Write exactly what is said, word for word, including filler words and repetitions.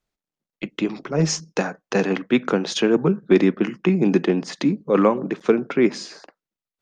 It implies that there will be considerable variability in the density along different rays.